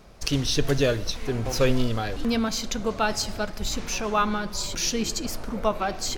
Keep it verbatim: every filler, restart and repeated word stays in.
z kimś się podzielić tym, co inni nie mają. Nie ma się czego bać, warto się przełamać, przyjść i spróbować.